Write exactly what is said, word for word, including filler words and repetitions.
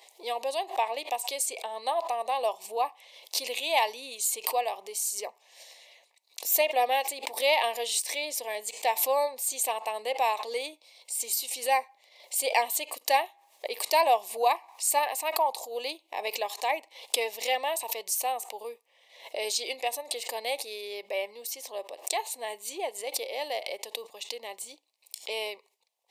Ils ont besoin de parler parce que c'est en entendant leur voix qu'ils réalisent c'est quoi leur décision. Simplement, tu sais, ils pourraient enregistrer sur un dictaphone, s'ils s'entendaient parler, c'est suffisant. C'est en s'écoutant, écoutant leur voix, sans, sans contrôler avec leur tête, que vraiment ça fait du sens pour eux. Euh, j'ai une personne que je connais qui est ben, venue aussi sur le podcast, Nadie, elle disait qu'elle est autoprojetée, Nadie. Euh,